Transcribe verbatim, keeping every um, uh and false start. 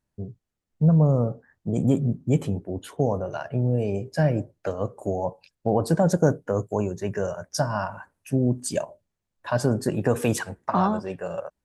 嗯，那么也也也挺不错的啦，因为在德国，我我知道这个德国有这个炸猪脚，它是这一个非常大的哦，这个。